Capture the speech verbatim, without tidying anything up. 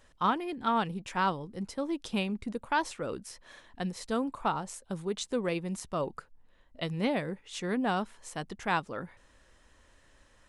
On and on he traveled until he came to the crossroads and the stone cross of which the raven spoke. And there, sure enough, sat the traveler.